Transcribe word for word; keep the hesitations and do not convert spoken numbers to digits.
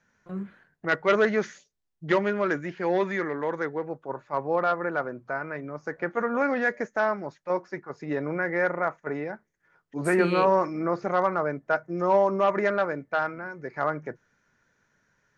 Me acuerdo ellos, yo mismo les dije, odio el olor de huevo, por favor abre la ventana y no sé qué, pero luego ya que estábamos tóxicos y en una guerra fría, pues ellos Sí, no, no cerraban la ventana, no, no abrían la ventana, dejaban que